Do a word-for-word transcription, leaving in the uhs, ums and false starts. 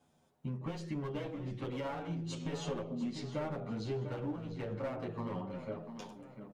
In questi modelli editoriali spesso la pubblicità rappresenta l'unica entrata economica.